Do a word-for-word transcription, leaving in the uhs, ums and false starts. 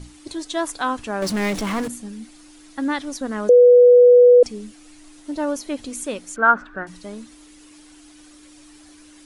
It was just after I was married to Hanson, and that was when I was and I was fifty-six last birthday.